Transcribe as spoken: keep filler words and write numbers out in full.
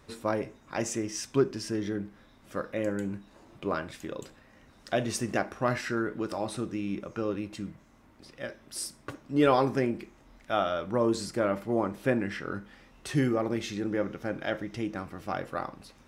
fight. I say split decision for Erin Blanchfield. I just think that pressure with also the ability to, you know, I don't think uh, Rose is going to, for one, finish her. Two, I don't think she's going to be able to defend every takedown for five rounds.